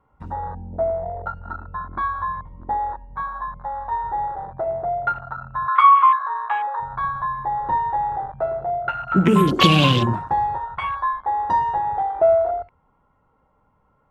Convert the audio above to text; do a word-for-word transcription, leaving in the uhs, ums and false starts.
Big game.